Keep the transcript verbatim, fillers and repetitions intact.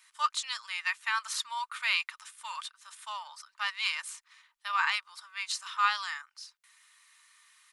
Fortunately, they found a small creek at the foot of the falls, and by this, they were able to reach the highlands.